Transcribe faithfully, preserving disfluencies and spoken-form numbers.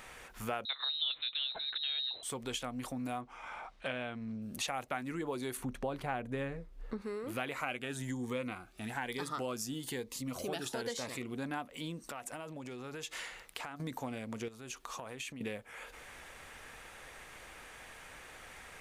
و صبح داشتم میخوندم شرط بندی روی بازی فوتبال کرده ولی هرگز یووه نه، یعنی هرگز آها. بازی که تیم خودش درش دخیل بوده نه. این قطعا از مجازاتش کم میکنه، مجازاتش کاهش میده.